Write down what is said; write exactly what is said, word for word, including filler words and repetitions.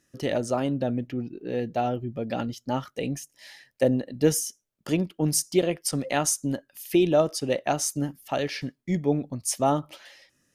er sein, damit du, äh, darüber gar nicht nachdenkst. Denn das bringt uns direkt zum ersten Fehler, zu der ersten falschen Übung. Und zwar